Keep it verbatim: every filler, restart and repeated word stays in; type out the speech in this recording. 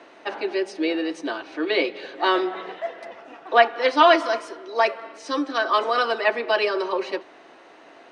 have convinced me that it's not for me. Um, like, there's always, like, like, sometime on one of them, everybody on the whole ship